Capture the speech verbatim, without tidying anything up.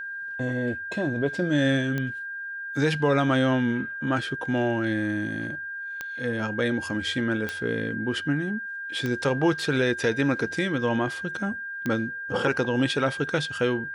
כן, זה בעצם, אז יש בעולם היום משהו כמו ארבעים או חמישים אלף בושמנים, שזה תרבות של ציידים לקטים בדרום אפריקה, בחלק הדרומי של אפריקה שחיו